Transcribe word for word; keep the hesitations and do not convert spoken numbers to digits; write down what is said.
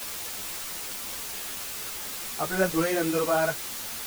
आपल्याला धुळे नंदुरबार